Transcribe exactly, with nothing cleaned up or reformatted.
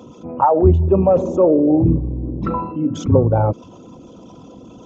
I wish to my soul you'd slow down.